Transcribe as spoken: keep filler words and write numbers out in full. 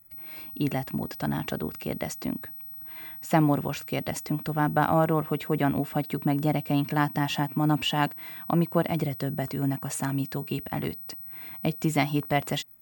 Életmód tanácsadót kérdeztünk. Szemorvost kérdeztünk továbbá arról, hogy hogyan óvhatjuk meg gyerekeink látását manapság, amikor egyre többet ülnek a számítógép előtt. Egy tizenhét perces